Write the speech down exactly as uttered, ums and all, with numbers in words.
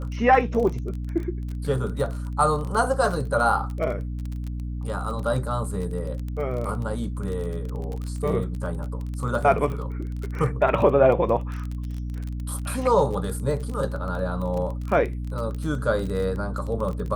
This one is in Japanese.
試合当日試合当日いやあのなぜかと言ったら、はい、いやあの大歓声で、うん、あんないいプレーをしてみたいなと、うん、それだけなんですけどなるほどなるほど昨日もですね、昨日やったかなあれあの、はい、あのきゅうかいでなんかホームラン打ってバ